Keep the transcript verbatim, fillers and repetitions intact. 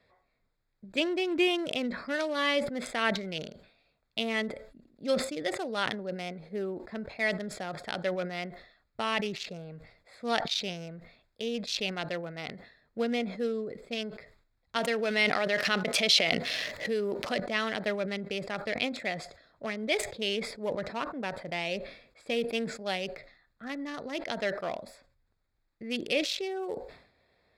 Ding, ding, ding, internalized misogyny. And you'll see this a lot in women who compare themselves to other women, body shame, slut shame, age shame other women, women who think other women are their competition, who put down other women based off their interest, or in this case, what we're talking about today, say things like, I'm not like other girls. The issue